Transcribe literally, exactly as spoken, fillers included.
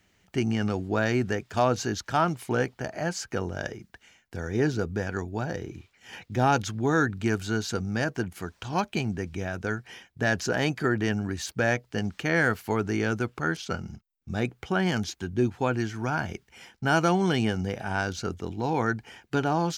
in a way that causes conflict to escalate. There is a better way. God's Word gives us a method for talking together that's anchored in respect and care for the other person. Make plans to do what is right, not only in the eyes of the Lord, but also